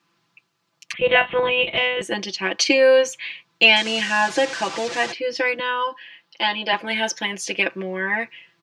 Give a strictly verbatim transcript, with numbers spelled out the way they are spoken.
He definitely is into tattoos, and he has a couple tattoos right now, and he definitely has plans to get more.